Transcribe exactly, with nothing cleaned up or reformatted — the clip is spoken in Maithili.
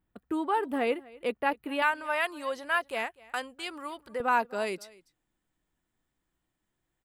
अक्टूबर धरि एकटा क्रियान्वयन योजनाकेँ अन्तिम रूप देबाक अछि।